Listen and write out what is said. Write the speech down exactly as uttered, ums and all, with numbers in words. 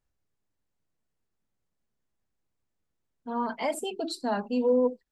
हाँ, ऐसे ही कुछ था कि वो